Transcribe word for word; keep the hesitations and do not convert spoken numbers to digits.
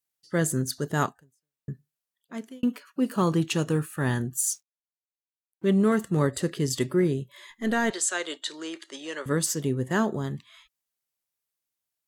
presence without concern. I think we called each other friends. When Northmore took his degree, and I decided to leave the university without one,